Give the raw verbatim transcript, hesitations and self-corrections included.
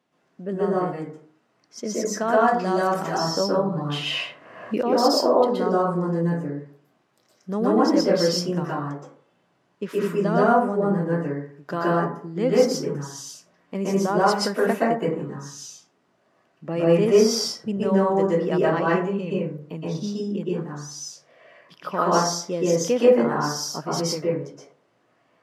Beloved, since God loved us so much, we also ought to love one another. No one has ever seen God. If we love one another, God lives in us, and His love is perfected in us. By this we know that we abide in Him, and He in us, because He has given us of His Spirit.